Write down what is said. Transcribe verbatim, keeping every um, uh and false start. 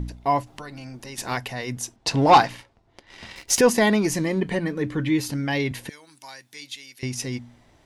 of bringing these arcades to life. Still Standing is an independently produced and made film by B G V C